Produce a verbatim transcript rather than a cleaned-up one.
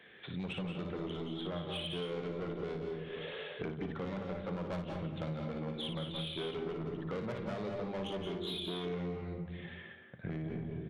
zmuszony do tego, żeby trzymać rezerwy w bitcoinach, tak samo banki centralne będą trzymać rezerwy w bitcoinach, no ale to może być